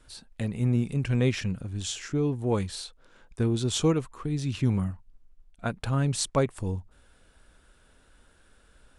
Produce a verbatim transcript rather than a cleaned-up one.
and in the intonation of his shrill voice there was a sort of crazy humor, at times spiteful,